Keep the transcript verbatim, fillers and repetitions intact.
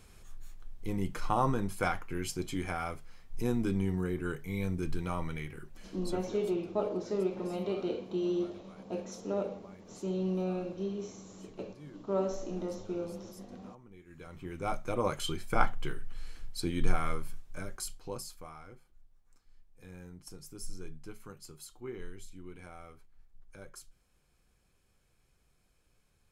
any common factors that you have in the numerator and the denominator. Lastly, the report also recommended that they explore synergies across industries. Denominator down here, that, that'll actually factor. So you'd have x plus five, and since this is a difference of squares, you would have x